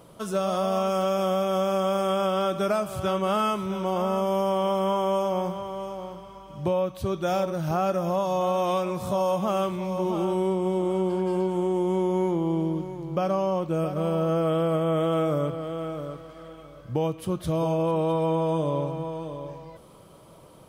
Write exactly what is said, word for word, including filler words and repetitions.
زد رفتم اما با تو در هر حال خواهم بود برادر، با تو تا